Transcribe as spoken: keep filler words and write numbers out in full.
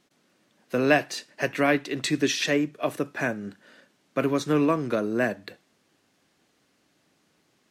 The lead had dried into the shape of the pen, but it was no longer lead.